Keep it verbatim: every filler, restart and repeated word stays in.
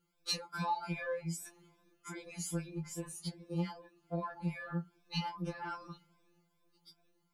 to collieries previously existing in Fournier and um,